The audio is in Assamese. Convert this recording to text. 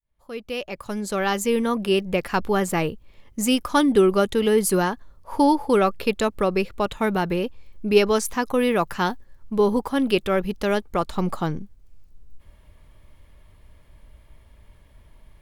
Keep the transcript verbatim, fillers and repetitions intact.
সৈতে এখন জৰাজীৰ্ণ গেট দেখা পোৱা যায় যিখন দুৰ্গটোলৈ যোৱা সু-সুৰক্ষিত প্ৰৱেশপথৰ বাবে ব্যৱস্থা কৰি ৰখা বহুখন গেটৰ ভিতৰত প্ৰথমখন।